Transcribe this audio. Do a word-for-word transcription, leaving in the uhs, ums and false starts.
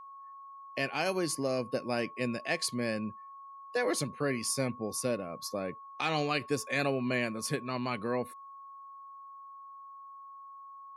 And I always loved that, like, in the X-Men, there were some pretty simple setups. Like, I don't like this animal man that's hitting on my girlfriend.